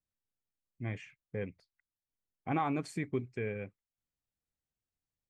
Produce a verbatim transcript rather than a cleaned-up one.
ماشي فهمت. انا عن نفسي كنت